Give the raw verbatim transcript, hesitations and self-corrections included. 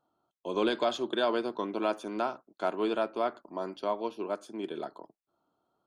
Odoleko azukrea hobeto kontrolatzen da karbohidratoak mantsoago xurgatzen direlako.